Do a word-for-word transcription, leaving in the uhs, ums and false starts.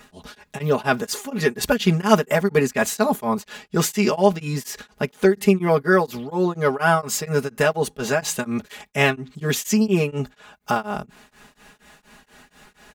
and you'll have this footage, and especially now that everybody's got cell phones, you'll see all these like thirteen-year-old girls rolling around saying that the devil's possessed them, and you're seeing uh,